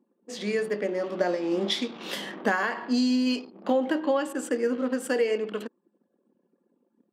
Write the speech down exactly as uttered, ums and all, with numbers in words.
dias, dependendo da lente, tá? E conta com a assessoria do professor Enio.